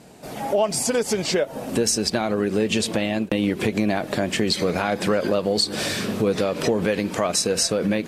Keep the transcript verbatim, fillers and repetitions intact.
on citizenship. This is not a religious ban. You're picking out countries with high threat levels, with a poor vetting process, so it make,